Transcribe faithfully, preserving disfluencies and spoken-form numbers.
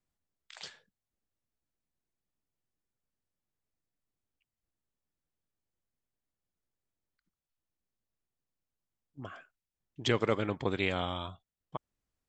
Bah, yo creo que no podría.